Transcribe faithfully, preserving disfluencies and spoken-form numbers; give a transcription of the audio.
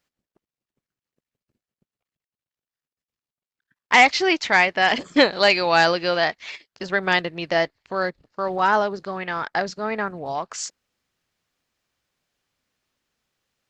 I actually tried that like a while ago. That just reminded me that for for a while I was going on I was going on walks.